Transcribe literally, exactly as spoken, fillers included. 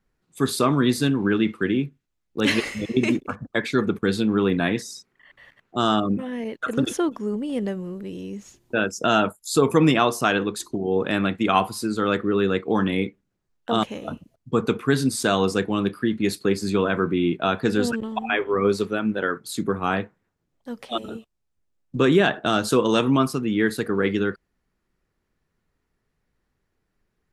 for some reason, really pretty. Like, they made the architecture of the prison really nice. Um, Right. It looks so gloomy in the movies. That's uh, so from the outside, it looks cool, and like the offices are like really like ornate. Um, Okay. but the prison cell is like one of the creepiest places you'll ever be uh, because there's Oh like no. five rows of them that are super high. Uh, Okay. but yeah, uh, so eleven months of the year, it's like a regular